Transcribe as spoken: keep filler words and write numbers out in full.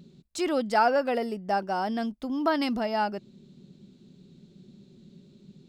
ಮುಚ್ಚಿರೋ ಜಾಗಗಳಲ್ಲಿದ್ದಾಗ ನಂಗ್ ತುಂಬಾನೇ ಭಯ ಆಗತ್ತೆ.